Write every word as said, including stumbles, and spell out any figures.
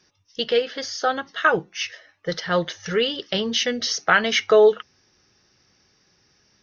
He gave his son a pouch that held three ancient Spanish gold